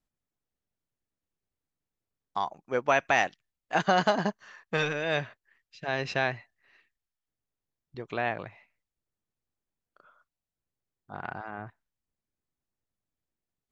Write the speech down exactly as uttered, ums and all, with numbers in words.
อ๋อเว็บวายแปดเออใช่ใช่ยุคแรกเลยอ่า